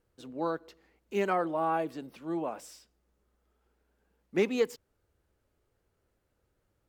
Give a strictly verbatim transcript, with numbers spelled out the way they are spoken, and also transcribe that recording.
has worked in our lives and through us. Maybe it's